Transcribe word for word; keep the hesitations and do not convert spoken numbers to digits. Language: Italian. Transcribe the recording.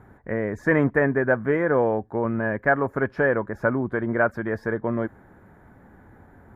eh, se ne intende davvero con Carlo Freccero, che saluto e ringrazio di essere con noi.